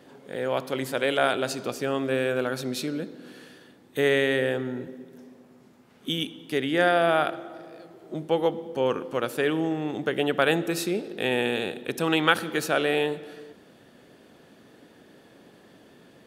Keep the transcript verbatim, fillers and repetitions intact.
eh, os actualizaré la, la situación de, de la Casa Invisible. Eh, y quería, un poco por, por hacer un, un pequeño paréntesis, eh, esta es una imagen que sale